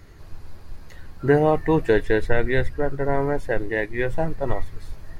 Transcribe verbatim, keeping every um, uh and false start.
There are two churches: Agios Platanetos and Agios Athanasis.